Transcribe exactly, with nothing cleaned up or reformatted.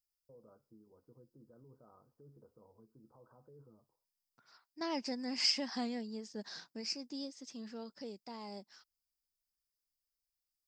的，去我就会自己在路上休息的时候会自己泡咖啡喝。那真的是很有意思，我是第一次听说可以带